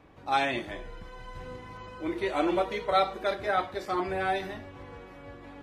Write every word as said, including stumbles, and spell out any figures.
आए हैं, उनकी अनुमति प्राप्त करके आपके सामने आए हैं।